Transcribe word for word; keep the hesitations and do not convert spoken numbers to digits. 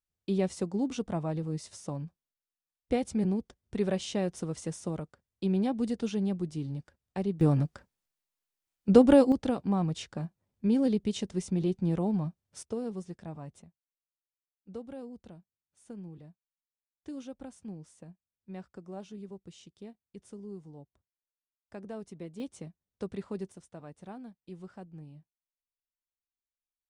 и я все глубже проваливаюсь в сон. Пять минут превращаются во все сорок, и меня будет уже не будильник, а ребенок. «Доброе утро, мамочка!» — мило лепечет восьмилетний Рома, стоя возле кровати. «Доброе утро, сынуля! Ты уже проснулся?» Мягко глажу его по щеке и целую в лоб. Когда у тебя дети, то приходится вставать рано и в выходные.